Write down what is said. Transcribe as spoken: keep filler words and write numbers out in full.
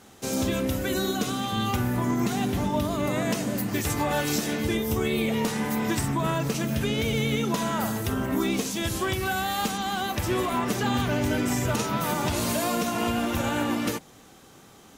Should be love for everyone. This world should be free. This world could be one. We should bring love to our daughters and sons.